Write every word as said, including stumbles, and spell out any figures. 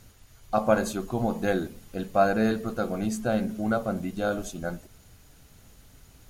Apareció como Dell, el padre del protagonista en "Una pandilla alucinante".